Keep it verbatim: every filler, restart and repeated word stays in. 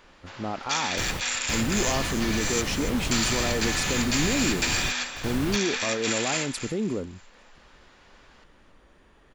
not I. And you offer me negotiations when I have expended millions, when you are in alliance with England.